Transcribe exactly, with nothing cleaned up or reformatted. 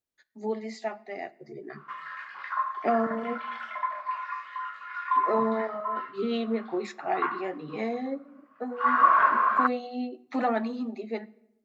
वो लिस्ट आप तैयार कर लेना। अ, अ, ये मेरे को इसका आइडिया नहीं है। अ, कोई पुरानी हिंदी फ़िल्म